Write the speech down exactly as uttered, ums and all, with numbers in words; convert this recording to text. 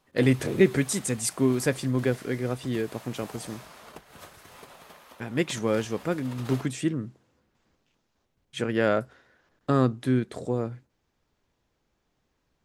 Elle est très petite sa disco, sa filmographie, euh, par contre j'ai l'impression. Ah mec, je vois, je vois pas beaucoup de films. Genre il y a un, deux, trois.